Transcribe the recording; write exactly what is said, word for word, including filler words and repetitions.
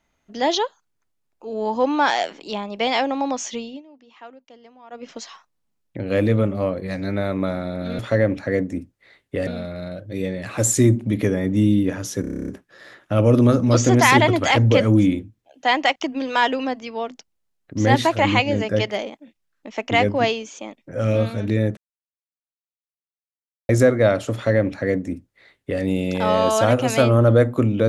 دبلجة. وهم يعني باين قوي ان هم مصريين وبيحاولوا يتكلموا عربي فصحى. غالبا اه يعني انا ما امم. في حاجه من الحاجات دي يعني. امم. آه، يعني حسيت بكده يعني دي حسيت. انا برضو م- بص مارتن ميستري تعالى كنت بحبه نتأكد. قوي. تعالى نتأكد من المعلومة دي برضه. بس انا ماشي، فاكرة حاجة خلينا زي كده نتاكد. يعني. فاكراها بجد. كويس يعني. اه امم. خلينا نتأكد. عايز ارجع اشوف حاجه من الحاجات دي يعني. اه وانا ساعات مثلا كمان. وانا باكل